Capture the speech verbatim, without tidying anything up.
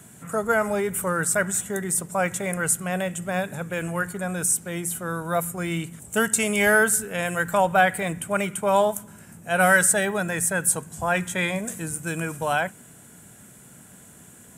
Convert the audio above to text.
Program lead for cybersecurity supply chain risk management. Have been working in this space for roughly thirteen years, and recall back in twenty twelve at R S A when they said supply chain is the new black.